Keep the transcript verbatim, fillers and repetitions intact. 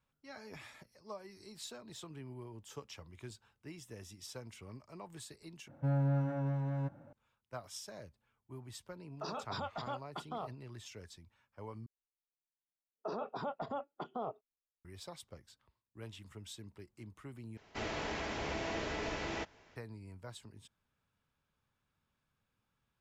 Yeah, look, it's certainly something we will touch on because these days it's central and, and obviously interesting. That said, we'll be spending more time highlighting and illustrating how various aspects, ranging from simply improving your the investment